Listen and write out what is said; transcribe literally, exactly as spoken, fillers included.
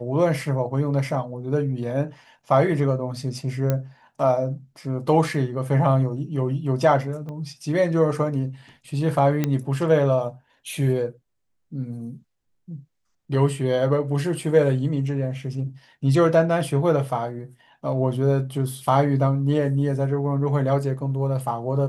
无论是否会用得上，我觉得语言法语这个东西，其实呃，这都是一个非常有有有价值的东西。即便就是说你学习法语，你不是为了去嗯留学，不不是去为了移民这件事情，你就是单单学会了法语，呃，我觉得就是法语当你也你也在这个过程中会了解更多的法国的